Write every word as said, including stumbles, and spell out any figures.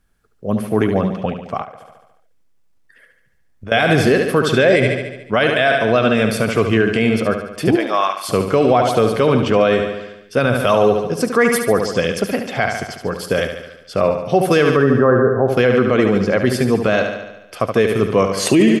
one forty-one point five. That is it for today. Right at eleven a.m. Central here. Games are tipping off, so go watch those. Go enjoy. It's N F L. It's a great sports day. It's a fantastic sports day. So hopefully everybody enjoys it. Hopefully everybody wins every single bet. Tough day for the books. Sweet.